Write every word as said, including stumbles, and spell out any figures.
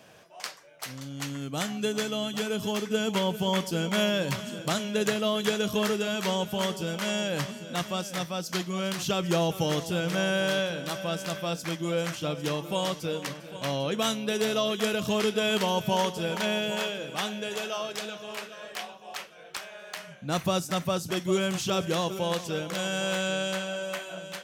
بند دلا گره خورده با فاطمه، بند دلا گره خورده با فاطمه. نفس نفس بگو امشب یا فاطمه، نفس نفس بگو امشب یا فاطمه. آی بند دلا گره خورده با فاطمه، بند دلا گره خورده با فاطمه. نفس نفس بگو امشب یا فاطمه.